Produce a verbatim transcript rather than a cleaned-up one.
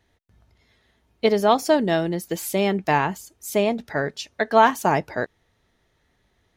It is also known as the sand bass, sand perch, or glasseye perch.